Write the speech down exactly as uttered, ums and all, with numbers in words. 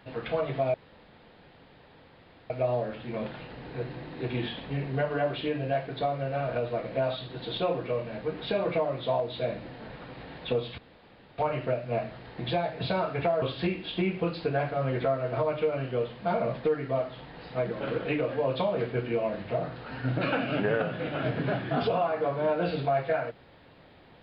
for twenty-five dollars, you know, if you, you remember ever seeing the neck that's on there now, it has like a S, it's a silver tone neck, but the silver tone is all the same. So it's twenty fret neck. Exactly. Sound guitar. Steve, Steve puts the neck on the guitar, and I go, how much on it? He goes, I don't know, thirty bucks. I go, he goes, well, it's only a fifty dollar guitar. Yeah. So I go, man, this is my kind of